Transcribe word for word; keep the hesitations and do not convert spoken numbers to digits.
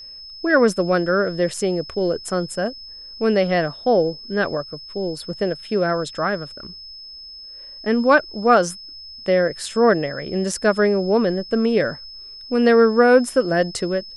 Where was the wonder of their seeing a pool at sunset, when they had a whole network of pools within a few hours' drive of them? And what was there extraordinary in discovering a woman at the Mere, when there were roads that led to it,